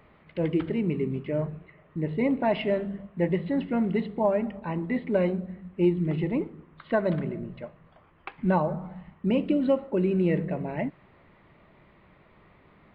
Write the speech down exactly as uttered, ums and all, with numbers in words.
thirty-three millimeters. In the same fashion, the distance from this point and this line is measuring seven millimeters. Now, make use of collinear command.